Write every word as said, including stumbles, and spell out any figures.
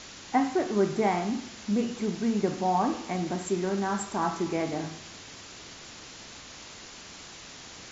Effort would then make to bring the boy and Barcelona star together.